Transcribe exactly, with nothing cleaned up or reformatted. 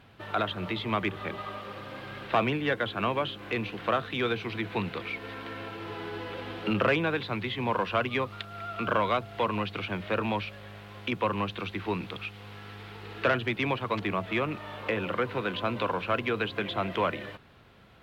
a la Santísima Virgen. Familia Casanovas en sufragio de sus difuntos. Reina del Santísimo Rosario, rogad por nuestros enfermos y por nuestros difuntos. Transmitimos a continuación el rezo del Santo Rosario desde el santuario.